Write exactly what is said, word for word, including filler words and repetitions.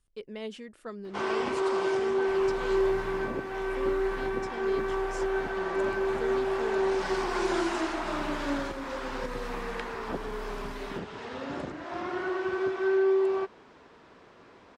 It measured from the nose to the end of the tail, four feet ten inches, and weighed thirty-four pounds.